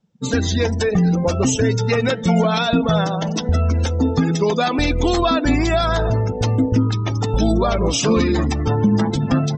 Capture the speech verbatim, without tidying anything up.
Se siente cuando se llena tu alma de toda mi cubanía. Cubano soy,